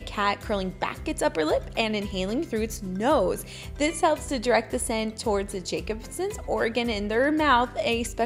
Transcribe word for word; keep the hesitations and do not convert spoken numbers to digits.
Cat curling back its upper lip and inhaling through its nose. This helps to direct the scent towards the Jacobson's organ in their mouth, a special